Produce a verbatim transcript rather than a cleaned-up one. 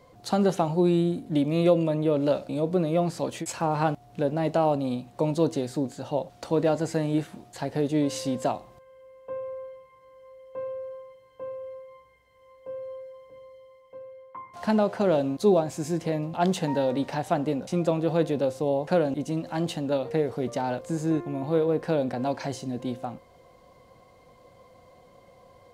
穿着防护衣，里面又闷又热，你又不能用手去擦汗，忍耐到你工作结束之后，脱掉这身衣服才可以去洗澡。看到客人住完十四天安全的离开饭店了，心中就会觉得说，客人已经安全的可以回家了，这是我们会为客人感到开心的地方。